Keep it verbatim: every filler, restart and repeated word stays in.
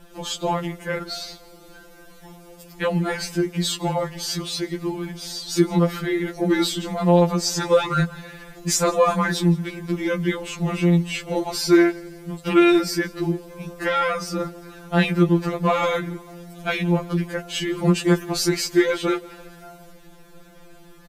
Apostólicas. É um mestre que escolhe seus seguidores. Segunda-feira, começo de uma nova semana. Está no ar mais um Bíblia a Deus com a gente, com você, no trânsito, em casa, ainda no trabalho, aí no aplicativo, onde quer que você esteja.